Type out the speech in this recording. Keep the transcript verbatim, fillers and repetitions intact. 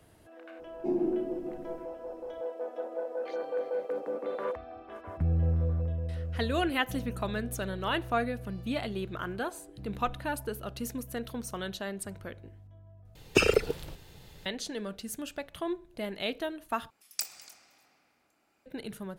Hallo und herzlich willkommen zu einer neuen Folge von Wir erleben anders, dem Podcast des Autismuszentrums Sonnenschein Sankt Pölten. Menschen im Autismus-Spektrum, deren Eltern Fach Informationen